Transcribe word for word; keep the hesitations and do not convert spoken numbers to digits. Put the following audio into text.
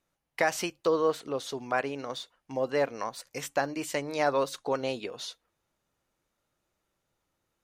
Casi todos los submarinos modernos están diseñados con ellos.